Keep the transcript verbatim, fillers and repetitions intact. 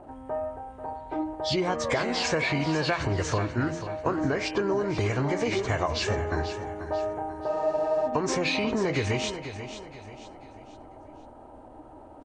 Sie hat ganz verschiedene Sachen gefunden und möchte nun deren Gewicht herausfinden. Um verschiedene Gewichte